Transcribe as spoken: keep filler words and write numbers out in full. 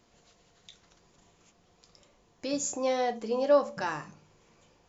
песня тренировка